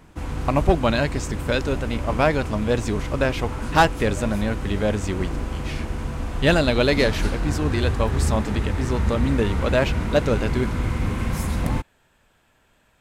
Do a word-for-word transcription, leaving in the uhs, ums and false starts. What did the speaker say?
A napokban elkezdtük feltölteni a vágatlan verziós adások háttérzene nélküli verzióit is. Jelenleg a legelső epizód, illetve a huszonhatodik epizódtól mindegyik adás letölthető